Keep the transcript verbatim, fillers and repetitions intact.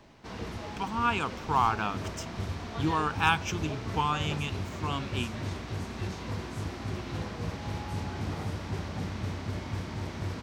buy a product. You are actually buying it from a